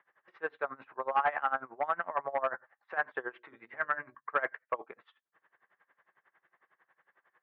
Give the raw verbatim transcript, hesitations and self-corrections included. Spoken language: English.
systems rely on one or more sensors to determine correct focus.